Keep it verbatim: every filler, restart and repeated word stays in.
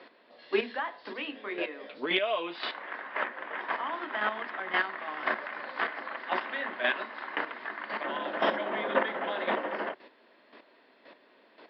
We've got three for you. Three O's. All the vowels are now gone. I'll spin, Bannon. Come on, show me the big money.